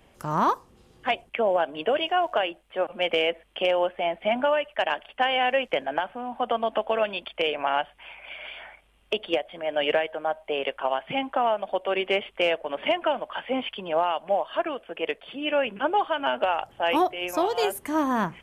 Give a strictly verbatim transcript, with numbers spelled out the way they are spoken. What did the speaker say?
か？はい、今日は緑が丘いち丁目です。京王線仙川駅から北へ歩いてななふんほどのところに来ています。駅や地名の由来となっている川、千川のほとりでして、この千川の河川敷にはもう春を告げる黄色い菜の花が咲いています。そうですか。